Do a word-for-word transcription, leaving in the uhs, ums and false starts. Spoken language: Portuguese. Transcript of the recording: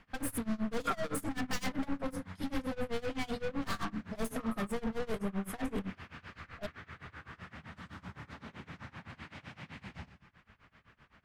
assim, deixa eu isso na cara, depois que resolver, aí eu, ah, é só vou fazer, beleza, eu vou fazer.